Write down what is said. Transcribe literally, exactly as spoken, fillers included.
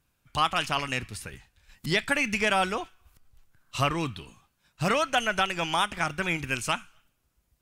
పాఠాలు చాలా నేర్పిస్తాయి. ఎక్కడికి దిగారాలో? హరోదు. హరోద్ అన్న దానికి మాటకు అర్థం ఏంటి తెలుసా?